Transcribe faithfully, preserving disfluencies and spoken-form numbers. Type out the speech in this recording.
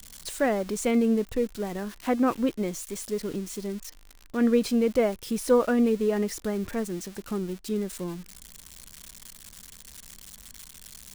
Fred, descending the poop ladder, had not witnessed this little incident. On reaching the deck, he saw only the unexplained presence of the convict uniform.